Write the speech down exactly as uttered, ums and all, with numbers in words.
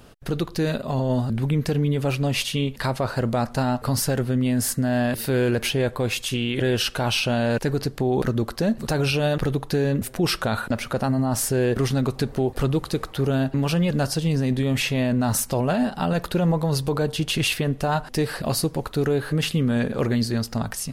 Produkty o długim terminie ważności, kawa, herbata, konserwy mięsne w lepszej jakości, ryż, kasze, tego typu produkty. Także produkty w puszkach, na przykład ananasy, różnego typu produkty, które może nie na co dzień znajdują się na stole, ale które mogą wzbogacić święta tych osób, o których myślimy, organizując tą akcję.